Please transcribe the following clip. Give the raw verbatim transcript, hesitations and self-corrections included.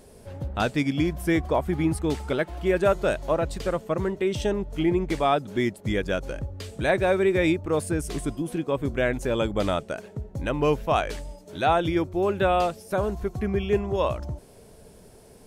हाथी की लीद से कॉफी बीन्स को कलेक्ट किया जाता है और अच्छी तरह फर्मेंटेशन क्लीनिंग के बाद बेच दिया जाता है। ब्लैक आइवरी का ही प्रोसेस उसे दूसरी कॉफी ब्रांड से अलग बनाता है। नंबर फाइव, ला लियोपोल्डा सेवन फिफ्टी मिलियन वर्थ।